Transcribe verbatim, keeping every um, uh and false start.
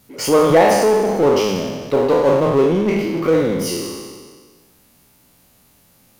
слов'янського походження, тобто одноплемінники українців.